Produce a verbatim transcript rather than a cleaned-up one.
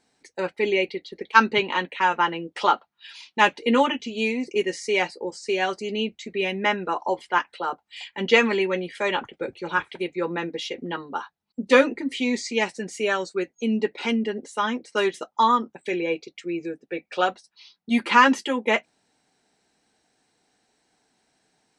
affiliated to the Camping and Caravanning Club. Now, in order to use either C S or C Ls, you need to be a member of that club. And generally, when you phone up to book, you'll have to give your membership number. Don't confuse C S and C Ls with independent sites, those that aren't affiliated to either of the big clubs. You can still get